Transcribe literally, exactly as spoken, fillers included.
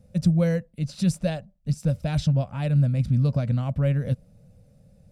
to wear it. It's just that it's the fashionable item that makes me look like an operator.